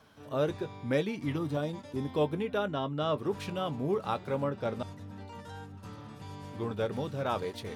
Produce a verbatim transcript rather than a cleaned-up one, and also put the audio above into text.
અર્ક મેલીઇડોઝાઇન ઇન્કોગ્નિટા નામના વૃક્ષના મૂળ આક્રમણ કરનાર ગુણધર્મો ધરાવે છે.